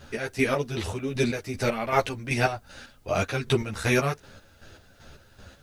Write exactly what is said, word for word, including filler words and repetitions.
يأتي أرض الخلود التي ترعرعتم بها وأكلتم من خيرات